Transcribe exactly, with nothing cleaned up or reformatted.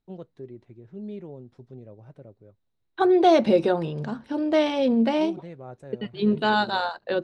그런 것들이 되게 흥미로운 부분이라고 하더라고요. 현대 배경인가? 현대인데 오, 네, 맞아요. 현대 배경이에요. 닌자가